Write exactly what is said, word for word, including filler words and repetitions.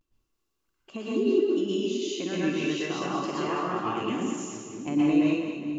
Can you each introduce yourself to our audience and make